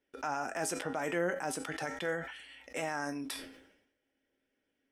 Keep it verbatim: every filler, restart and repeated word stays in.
uh, as a provider, as a protector, and